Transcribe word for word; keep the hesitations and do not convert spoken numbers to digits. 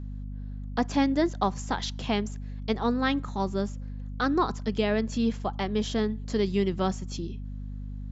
Attendance of such camps and online courses are not a guarantee for admission to the university.